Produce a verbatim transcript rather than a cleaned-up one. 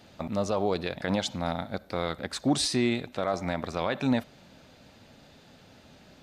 на заводе. Конечно, это экскурсии, это разные образовательные